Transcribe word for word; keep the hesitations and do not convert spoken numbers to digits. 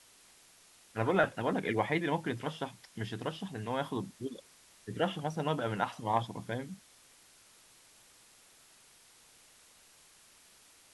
انا بقول لك انا بقول لك الوحيد اللي ممكن يترشح، مش يترشح لان هو ياخد البطوله، يترشح مثلا ان هو يبقى من احسن عشرة، فاهم؟